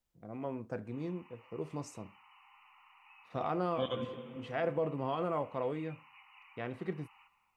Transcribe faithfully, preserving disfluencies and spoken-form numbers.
يعني هم مترجمين الحروف نصا. فانا مش مش عارف برضو، ما هو انا لو كرويه، يعني فكره